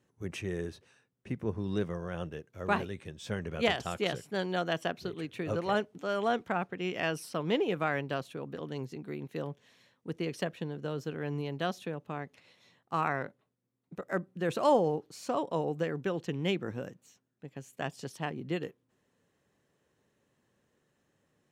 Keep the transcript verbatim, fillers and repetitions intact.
which is people who live around it are right. really concerned about yes, the toxic. Yes, yes. No, no, that's absolutely nature. true. Okay. The Lunt, the Lunt property, as so many of our industrial buildings in Greenfield, with the exception of those that are in the industrial park, are, are there's old, so old they're built in neighborhoods because that's just how you did it